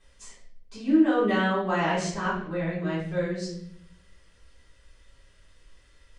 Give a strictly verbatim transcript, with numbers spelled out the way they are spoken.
Do you know now why I stopped wearing my furs?